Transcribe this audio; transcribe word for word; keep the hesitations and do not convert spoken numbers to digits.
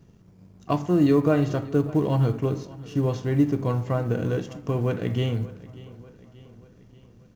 After the yoga instructor put on her clothes she was ready to confront the alleged pervert again